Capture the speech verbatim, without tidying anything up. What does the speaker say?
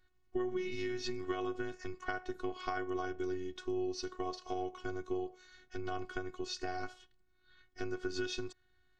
Were we using relevant and practical high reliability tools across all clinical and non-clinical staff and the physicians